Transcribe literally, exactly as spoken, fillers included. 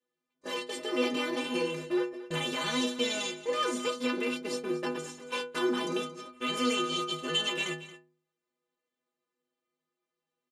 Möchtest du mir gerne helfen? Na ja, ich, äh, na sicher möchtest du das. Komm mal mit. Hören Sie, Lady, ich würde Ihnen gerne...